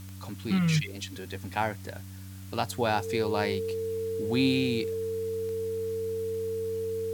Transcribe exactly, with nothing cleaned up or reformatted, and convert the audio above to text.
completely mm. change into a different character. But that's where I feel like we